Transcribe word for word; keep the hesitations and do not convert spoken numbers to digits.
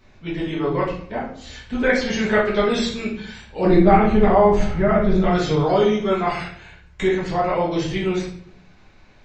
Bitte, lieber Gott, ja. Du wächst zwischen Kapitalisten, Oligarchen auf, ja, das sind alles Räuber nach Kirchenvater Augustinus.